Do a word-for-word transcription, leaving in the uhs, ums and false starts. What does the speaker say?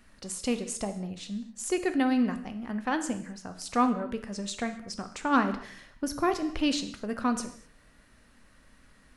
a state of stagnation, sick of knowing nothing, and fancying herself stronger because her strength was not tried, was quite impatient for the concert.